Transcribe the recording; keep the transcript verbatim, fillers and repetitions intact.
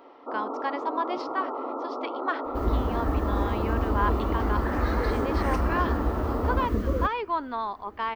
お疲れ様でした。そして今、金曜日の夜はいかがお過ごしでしょうか。くがつ最後のお帰